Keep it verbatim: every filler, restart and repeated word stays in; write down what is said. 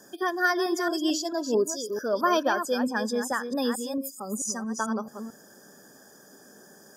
你看他练就了一身的武技，可外表坚强之下，内心曾相当的混乱。